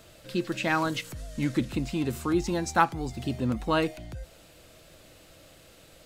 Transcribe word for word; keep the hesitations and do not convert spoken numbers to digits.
Keeper challenge. You could continue to freeze the Unstoppables to keep them in play.